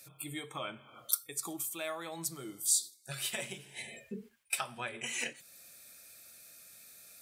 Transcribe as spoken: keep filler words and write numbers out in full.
I'll give you a poem. It's called Flareon's Moves. Okay. Can't wait.